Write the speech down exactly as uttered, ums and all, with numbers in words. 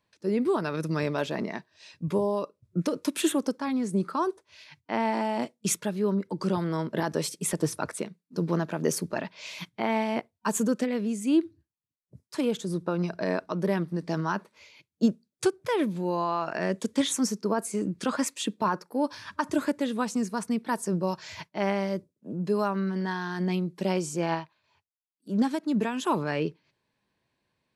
To nie było nawet moje marzenie, bo to, to przyszło totalnie znikąd e, i sprawiło mi ogromną radość i satysfakcję. To było naprawdę super. E, a co do telewizji, to jeszcze zupełnie e, odrębny temat i to też było, e, to też są sytuacje trochę z przypadku, a trochę też właśnie z własnej pracy, bo e, byłam na, na imprezie i nawet nie branżowej,